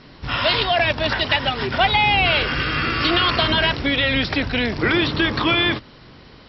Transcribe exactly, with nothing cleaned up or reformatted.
Vas-y voir un peu ce que t'as dans les volets. Sinon, t'en auras plus des lustres crus. Lustres crus.